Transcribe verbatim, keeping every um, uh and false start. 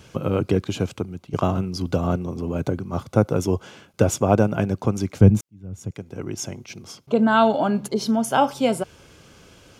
äh, Geldgeschäfte mit Iran, Sudan und so weiter gemacht hat. Also das war dann eine Konsequenz dieser Secondary Sanctions. Genau, und ich muss auch hier sagen,